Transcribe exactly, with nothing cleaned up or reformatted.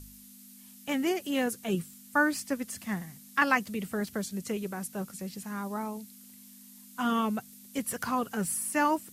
And there is a first of its kind. I like to be the first person to tell you about stuff because that's just how I roll. Um, it's called a self